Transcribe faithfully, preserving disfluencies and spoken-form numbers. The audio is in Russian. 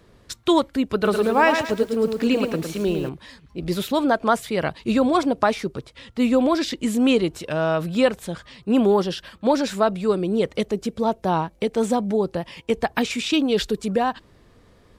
Что ты подразумеваешь под этим вот климатом семейным? И, безусловно, атмосфера. Ее можно пощупать. Ты ее можешь измерить э, в герцах, не можешь. Можешь в объеме. Нет, это теплота, это забота, это ощущение, что тебя